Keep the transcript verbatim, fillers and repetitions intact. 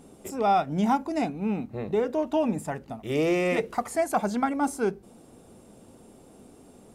実はにひゃくねん冷凍冬眠されてたの。えー、で核戦争始まります